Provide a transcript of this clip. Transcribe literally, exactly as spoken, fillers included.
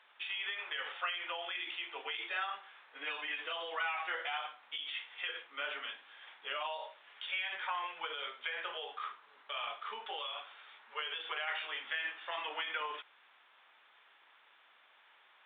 sheathing. They're framed only to keep the weight down, and there'll be a double rafter at each hip measurement. They all can come with a ventable uh, cupola, where this would actually vent from the window